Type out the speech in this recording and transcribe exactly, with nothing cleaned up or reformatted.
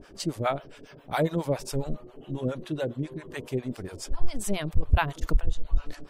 ativar a inovação no âmbito da micro e pequena empresa. Dá um exemplo prático para a gente.